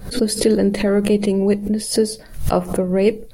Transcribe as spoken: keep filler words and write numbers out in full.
also still interrogating witnesses of the rape